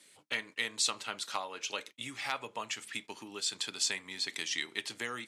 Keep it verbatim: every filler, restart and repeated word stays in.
and, and sometimes college, like you have a bunch of people who listen to the same music as you. It's very